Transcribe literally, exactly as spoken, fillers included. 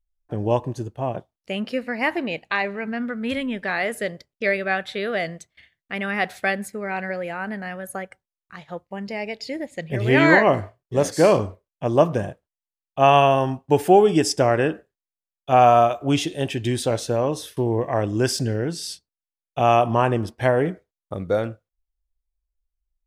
And welcome to the pod. Thank you for having me. I remember meeting you guys and hearing about you. And I know I had friends who were on early on, and I was like, I hope one day I get to do this. And here, and here we are. you are. Let's yes. go. I love that. Um, before we get started, uh, we should introduce ourselves for our listeners. Uh, my name is Perry. I'm Ben.